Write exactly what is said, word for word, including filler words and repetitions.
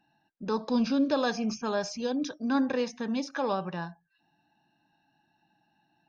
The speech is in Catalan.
Del conjunt de les instal·lacions no en resta més que l'obra.